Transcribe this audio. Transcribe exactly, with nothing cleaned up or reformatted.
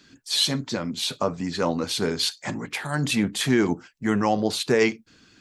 symptoms of these illnesses and returns you to your normal state.